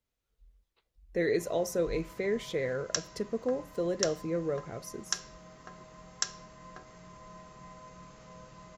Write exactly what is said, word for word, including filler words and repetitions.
There is also a fair share of typical Philadelphia rowhouses.